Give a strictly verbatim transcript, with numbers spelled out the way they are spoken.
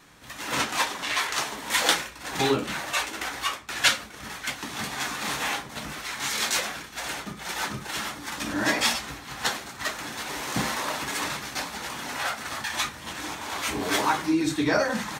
Pull it. Alright. We'll lock these together.